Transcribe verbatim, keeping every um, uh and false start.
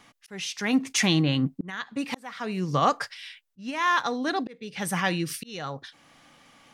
for strength training, not because of how you look. Yeah, a little bit because of how you feel.